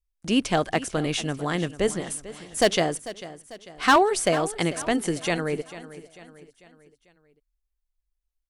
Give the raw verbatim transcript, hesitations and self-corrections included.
Detailed explanation of line of business, such as how are sales and expenses generated.